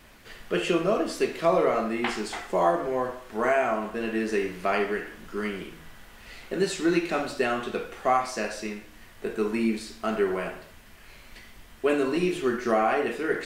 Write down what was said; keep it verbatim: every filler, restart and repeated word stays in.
But you'll notice the color on these is far more brown than it is a vibrant green. And this really comes down to the processing that the leaves underwent. When the leaves were dried, if they're